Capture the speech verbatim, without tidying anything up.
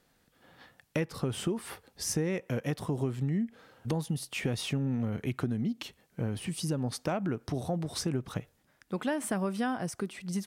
Être sauf, c'est euh, être revenu dans une situation euh, économique euh, suffisamment stable pour rembourser le prêt. Donc là, ça revient à ce que tu disais